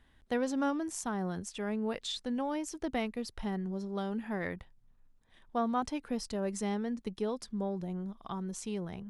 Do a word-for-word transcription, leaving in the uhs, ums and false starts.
There was a moment's silence during which the noise of the banker's pen was alone heard, while Monte Cristo examined the gilt moulding on the ceiling.